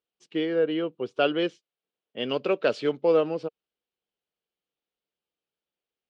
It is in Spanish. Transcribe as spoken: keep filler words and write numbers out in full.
Es que, Darío, pues, tal vez en otra ocasión podamos